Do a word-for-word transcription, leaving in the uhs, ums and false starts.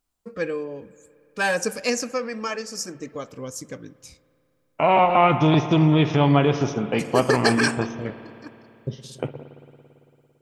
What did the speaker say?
pero claro, ese fue, ese fue mi Mario sesenta y cuatro, básicamente. Ah, tuviste un muy feo Mario sesenta y cuatro, maldito sea.